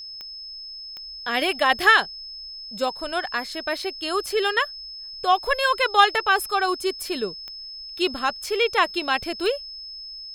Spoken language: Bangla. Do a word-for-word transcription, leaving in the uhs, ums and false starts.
আরে গাধা। যখন ওর আশেপাশে কেউ ছিল না তখনই ওকে বলটা পাস করা উচিত ছিল। কি ভাবছিলি টা কি মাঠে তুই?